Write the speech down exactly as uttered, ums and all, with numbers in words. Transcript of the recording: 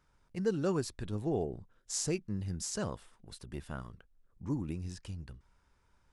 In the lowest pit of all, Satan himself was to be found, ruling his kingdom.